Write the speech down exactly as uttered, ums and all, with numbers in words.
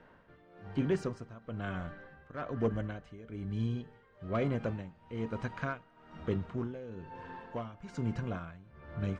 จึงได้ทรงสถาปนาพระอุบลวรรณเถรีนี้ไว้ในตำแหน่งเอตทัคคะเป็นผู้เลิศกว่าภิกษุณีทั้งหลายใน